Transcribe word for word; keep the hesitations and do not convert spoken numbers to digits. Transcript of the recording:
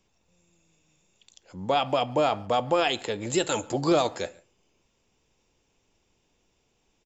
ба-ба-ба бабайка где там пугалка?